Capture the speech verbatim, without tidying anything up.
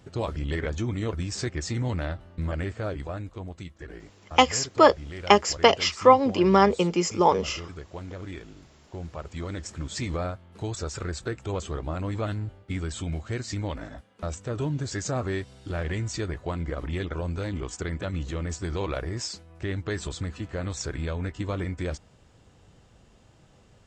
Alberto Aguilera junior dice que Simona maneja a Iván como títere. Experts expect strong demand in this launch. Compartió en exclusiva cosas respecto a su hermano Iván y de su mujer Simona. Hasta donde se sabe, la herencia de Juan Gabriel ronda en los treinta millones de dólares, que en pesos mexicanos sería un equivalente a